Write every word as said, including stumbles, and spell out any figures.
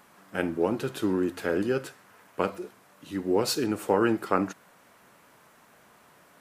and wanted to retaliate, but he was in a foreign country.